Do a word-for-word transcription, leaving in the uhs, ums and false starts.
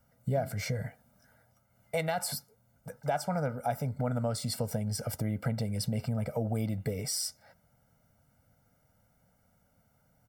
Yeah, for sure. And that's that's one of the, I think one of the most useful things of three D printing is making like a weighted base.